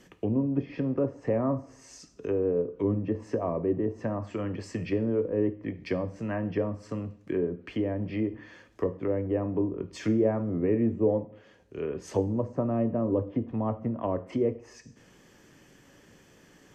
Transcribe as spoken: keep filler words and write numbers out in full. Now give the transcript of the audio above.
Onun dışında seans e, öncesi, A B D seansı öncesi General Electric, Johnson and Johnson, e, P and G, Procter and Gamble, üç M, Verizon, e, savunma sanayiden Lockheed Martin, R T X